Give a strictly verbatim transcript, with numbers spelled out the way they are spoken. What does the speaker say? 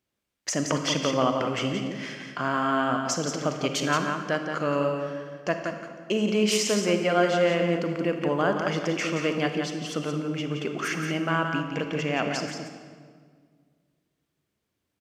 jsem potřebovala prožít a jsem za to fakt vděčná, tak, tak, tak i když jsem věděla, že mě to bude bolet a že ten člověk nějakým způsobem v mém životě už nemá být, protože já už jsem